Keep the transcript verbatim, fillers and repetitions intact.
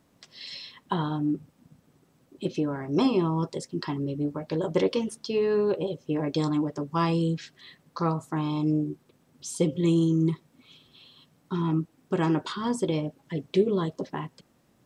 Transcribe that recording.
Um, if you are a male, this can kind of maybe work a little bit against you. If you are dealing with a wife, girlfriend, sibling. Um, but on a positive, I do like the fact